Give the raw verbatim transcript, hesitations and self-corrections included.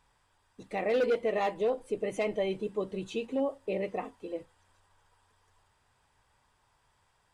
Il carrello di atterraggio si presenta di tipo triciclo e retrattile.